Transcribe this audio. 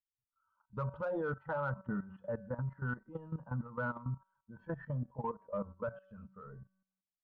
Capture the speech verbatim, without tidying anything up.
The player characters adventure in and around the fishing port of Westonford.